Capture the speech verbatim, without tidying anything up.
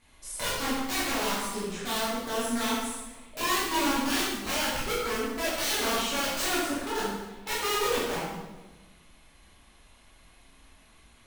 Someone everlasting tried those nights, and for a week there hoping that ever shall ever to come, and they would again.